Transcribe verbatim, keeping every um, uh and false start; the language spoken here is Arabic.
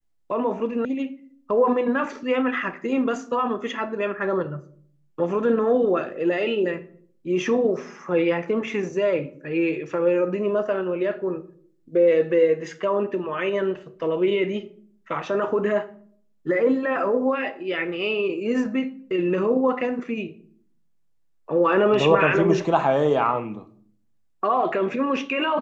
هو المفروض ان لي هو من نفسه يعمل حاجتين، بس طبعا ما فيش حد بيعمل حاجه من نفسه. المفروض ان هو العيله يشوف هي هتمشي ازاي، في- فيرضيني مثلا وليكن ب- بديسكاونت معين في الطلبيه دي، فعشان اخدها. لا هو يعني ايه يثبت اللي هو كان فيه. هو انا اللي مش هو كان مع في انا مش مشكله حقيقيه عنده. اه كان في مشكله